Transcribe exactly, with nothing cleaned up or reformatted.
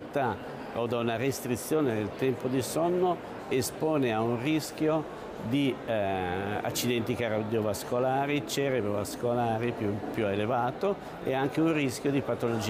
o da una restrizione del tempo di sonno espone a un rischio di eh, accidenti cardiovascolari, cerebrovascolari più, più elevato e anche un rischio di patologie